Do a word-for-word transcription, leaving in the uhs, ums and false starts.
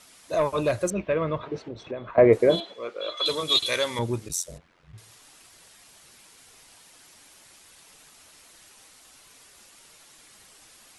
لا هو اللي اعتزل تقريبا واحد اسمه اسلام حاجه كده، خد برضه تقريبا موجود لسه.